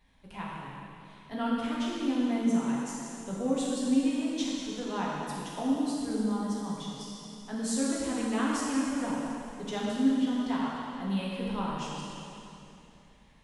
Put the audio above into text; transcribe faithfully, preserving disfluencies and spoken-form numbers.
the captain, and on catching the young men's eyes, the horse was immediately checked with the violence which almost threw him on his haunches, and the servant having now scampered up, the gentleman jumped out, and the equipage was